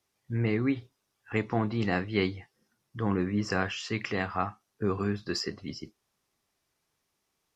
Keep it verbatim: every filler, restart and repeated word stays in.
Mais oui, répondit la vieille, dont le visage s'éclaira, heureuse de cette visite.